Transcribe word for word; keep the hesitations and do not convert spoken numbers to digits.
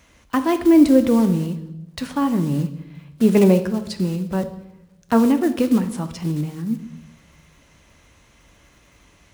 I like men to adore me, to flatter me, even to make love to me, but I would never give myself to any man.